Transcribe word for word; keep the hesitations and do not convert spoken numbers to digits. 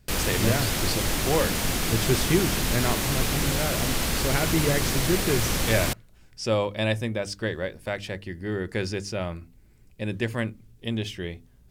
statements yeah. to support, which was huge. And I'm like, oh my God, I'm so happy you actually did this. Yeah. So, and I think that's great, right? Fact check your guru, because it's um in a different industry.